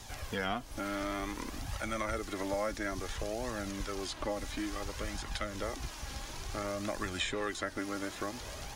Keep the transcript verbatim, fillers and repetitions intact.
Yeah. Um, and then I had a bit of a lie down before, and there was quite a few other beans that turned up. Uh, I'm not really sure exactly where they're from.